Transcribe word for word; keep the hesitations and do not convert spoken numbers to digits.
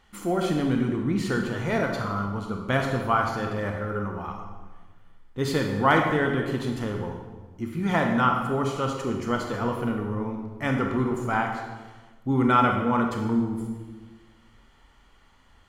Forcing them to do the research ahead of time was the best advice that they had heard in a while. They said right there at their kitchen table, if you had not forced us to address the elephant in the room and the brutal facts, we would not have wanted to move